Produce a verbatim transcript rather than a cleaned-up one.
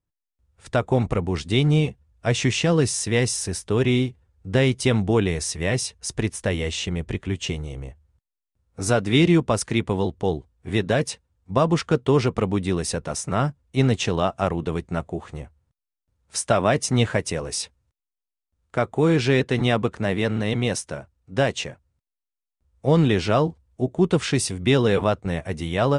В таком пробуждении ощущалась связь с историей, да и тем более связь с предстоящими приключениями. За дверью поскрипывал пол, видать, бабушка тоже пробудилась ото сна и начала орудовать на кухне. Вставать не хотелось. Какое же это необыкновенное место, дача. Он лежал, укутавшись в белое ватное одеяло,